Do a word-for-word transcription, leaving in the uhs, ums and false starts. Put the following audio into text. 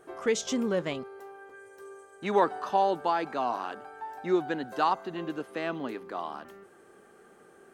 Christian living. You are called by God. You have been adopted into the family of God.